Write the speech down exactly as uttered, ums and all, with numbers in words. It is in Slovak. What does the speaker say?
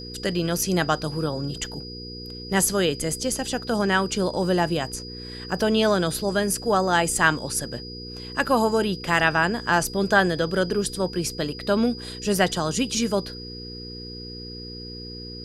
Vtedy nosí na batohu roľničku. Na svojej ceste sa však toho naučil oveľa viac. A to nie len o Slovensku, ale aj sám o sebe. Ako hovorí, karavan a spontánne dobrodružstvo prispeli k tomu, že začal žiť život